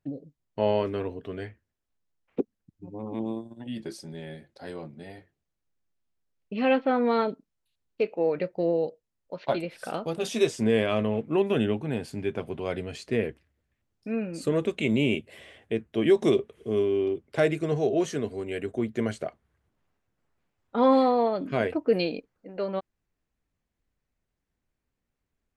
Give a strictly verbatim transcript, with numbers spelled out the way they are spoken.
ああ、なるほどね。うーん、いいですね。台湾ね。井原さんは結構旅行お好はい。きですか？私ですね、あの、ロンドンにろくねん住んでたことがありまして、うん。その時に、えっと、よく、うー大陸の方、欧州の方には旅行行ってました。ああ、はい。特にどの